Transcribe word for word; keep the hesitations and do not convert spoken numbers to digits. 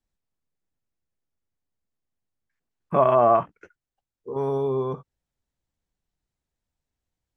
はあ。うーん。